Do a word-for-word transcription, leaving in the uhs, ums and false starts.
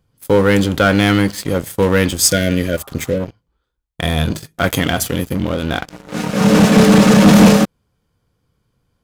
full range of dynamics, you have full range of sound, you have control, and I can't ask for anything more than that.